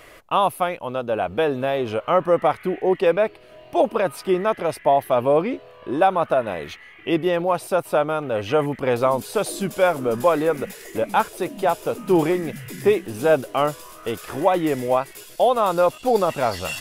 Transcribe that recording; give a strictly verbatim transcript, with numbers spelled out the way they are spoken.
Enfin, on a de la belle neige un peu partout au Québec pour pratiquer notre sport favori, la motoneige. Eh bien moi, cette semaine, je vous présente ce superbe bolide, le Arctic Cat Touring T Z un. Et croyez-moi, on en a pour notre argent.